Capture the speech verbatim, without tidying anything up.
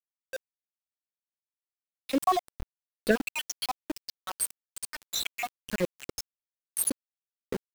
Don't get